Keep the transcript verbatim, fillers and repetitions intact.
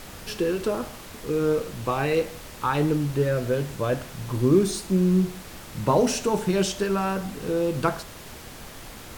Angestellter äh, bei einem der weltweit größten Baustoffhersteller äh, DAX